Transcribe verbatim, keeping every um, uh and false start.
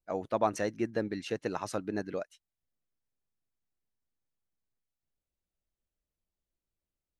او طبعا سعيد جدا بالشات اللي حصل بينا دلوقتي.